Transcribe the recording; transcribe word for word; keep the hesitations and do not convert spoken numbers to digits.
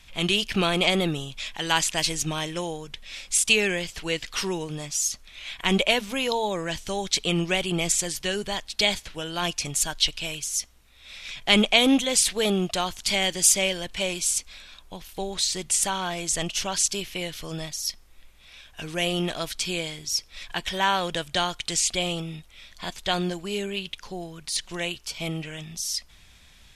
And eke mine enemy, alas that is my lord, steereth with cruelness, and every oar a thought in readiness, as though that death were light in such a case. An endless wind doth tear the sail apace, or forced sighs and trusty fearfulness. A rain of tears, a cloud of dark disdain, hath done the wearied chord's great hindrance.